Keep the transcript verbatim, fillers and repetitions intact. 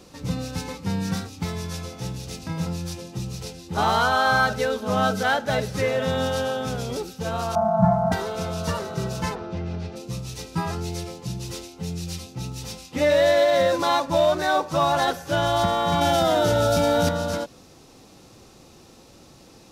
Adeus, rosa da esperança. Que magoou meu coração.